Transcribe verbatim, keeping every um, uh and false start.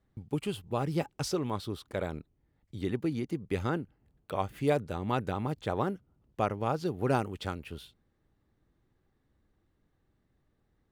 بہٕ چھس واریاہ اصل محسوس کران ییٚلہ بہٕ ییٚتہ بہان کافِیا داما داما چوان پروازٕ وُڈان وٕچھان چھُس۔